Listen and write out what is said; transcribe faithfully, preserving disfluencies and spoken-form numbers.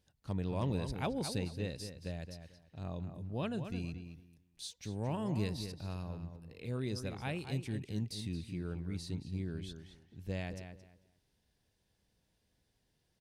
coming along with this. I will say this, that um, one of the strongest um, areas that I entered into here in recent years that